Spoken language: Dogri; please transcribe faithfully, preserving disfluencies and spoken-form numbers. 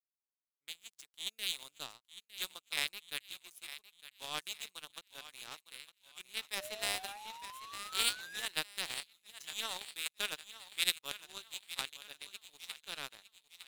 मिगी यकीन नहीं होता कि मकैनिक गड्डी दी सिर्फ बॉडी दी मरम्मत करने आस्ते किन्ने पैसे लैगा। एह् इ'यां लगदा है जि'यां ओह् बेहतर मेरे बटुए गी खाली करने दी कोशिश करा दा है।